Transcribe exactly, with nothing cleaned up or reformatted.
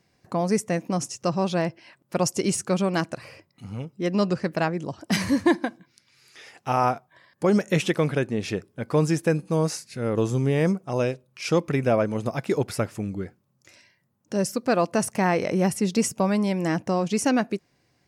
konzistentnosť toho, že proste ísť s kožou na trh. Uh-huh. Jednoduché pravidlo. A poďme ešte konkrétnejšie. Konzistentnosť rozumiem, ale čo pridávať možno? Aký obsah funguje? To je super otázka. Ja si vždy spomeniem na to. Vždy sa ma pýtam